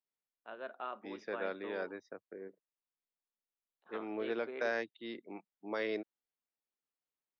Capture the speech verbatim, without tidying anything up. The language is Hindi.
अगर आप बोल बीस से पाएँ तो डालिए आधे सफ़ेद। ये हाँ, मुझे एक पेड़ लगता है कि म महीन